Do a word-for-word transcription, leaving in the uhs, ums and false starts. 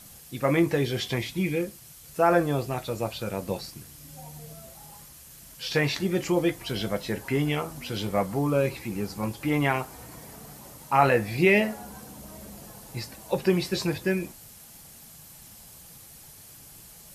I pamiętaj, że szczęśliwy wcale nie oznacza zawsze radosny. Szczęśliwy człowiek przeżywa cierpienia, przeżywa bóle, chwile zwątpienia, ale wie, jest optymistyczny w tym,